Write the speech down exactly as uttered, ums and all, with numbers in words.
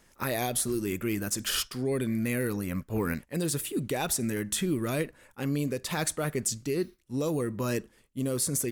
I absolutely agree. That's extraordinarily important. And there's a few gaps in there too, right? I mean, the tax brackets did lower, but, you know, since they